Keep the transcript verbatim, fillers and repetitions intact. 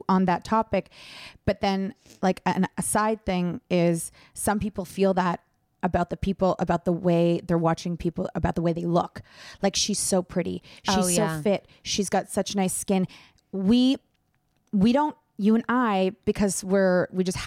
on that topic. But then like an, a side thing is some people feel that about the people, about the way they're watching people, about the way they look. Like she's so pretty. She's oh, yeah. so fit. She's got such nice skin. We, we don't, you and I, because we're, we just